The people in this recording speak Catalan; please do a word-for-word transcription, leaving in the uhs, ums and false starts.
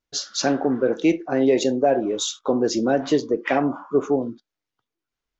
s'han convertit en llegendàries, com les imatges de Camp Profund.